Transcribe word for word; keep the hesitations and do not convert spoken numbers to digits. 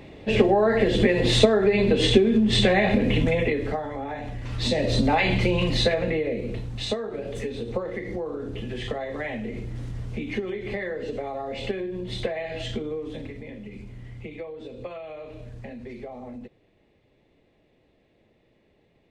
Mister Warwick has been serving the student, staff, and community of Carmi since nineteen seventy-eight. Servant is the perfect word to describe Randy. He truly cares about our students, staff, schools, and community. He goes above and beyond.